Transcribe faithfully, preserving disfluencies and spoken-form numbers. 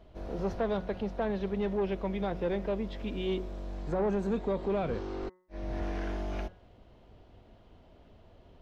zostawiam w takim stanie, żeby nie było, że kombinacja, rękawiczki i założę zwykłe okulary.